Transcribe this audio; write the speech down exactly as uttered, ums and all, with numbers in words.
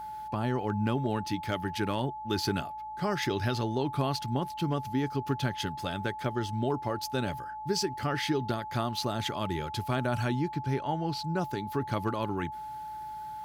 Fire or no warranty coverage at all? Listen up. CarShield has a low-cost month-to-month vehicle protection plan that covers more parts than ever. Visit carshield dot com slash audio to find out how you could pay almost nothing for covered auto repair.